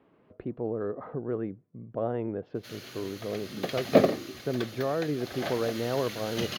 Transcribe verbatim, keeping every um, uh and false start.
people are, are really buying the Citizens for Resilience. In fact, the majority of the people right now are buying it